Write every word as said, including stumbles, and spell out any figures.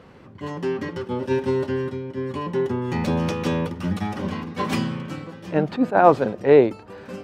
In two thousand eight,